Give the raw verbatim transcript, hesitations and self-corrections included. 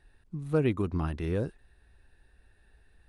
Very good, my dear.